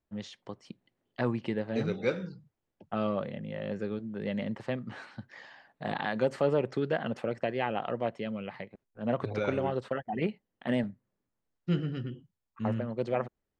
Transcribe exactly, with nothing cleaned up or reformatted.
مش بطيء قوي كده، ايه ده فاهم؟ بجد؟ اه يعني ذا جود، يعني انت فاهم. جاد فازر تو ده انا اتفرجت عليه على اربع ايام ولا حاجه، لان انا يا كنت كل ما اقعد لهوي. اتفرج عليه انام. حرفيا ما كنتش بعرف